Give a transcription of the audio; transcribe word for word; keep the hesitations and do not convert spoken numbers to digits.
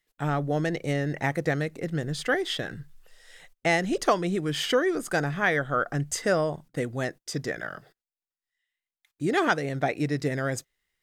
uh, woman in academic administration. And he told me he was sure he was going to hire her until they went to dinner. You know how they invite you to dinner as